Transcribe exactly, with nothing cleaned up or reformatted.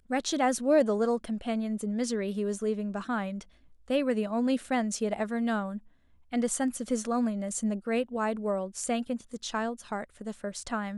Wretched as were the little companions in misery he was leaving behind, they were the only friends he had ever known, and a sense of his loneliness in the great wide world sank into the child's heart for the first time.